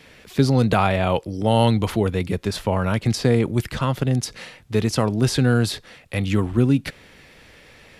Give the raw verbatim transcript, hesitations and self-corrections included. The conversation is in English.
fizzle and die out long before they get this far. And I can say with confidence that it's our listeners and you're really